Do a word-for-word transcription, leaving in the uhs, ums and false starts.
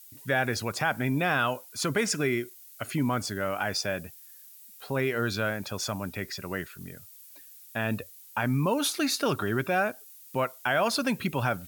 that is what's happening now. So basically, a few months ago, I said, play Urza until someone takes it away from you. And I mostly still agree with that, but I also think people have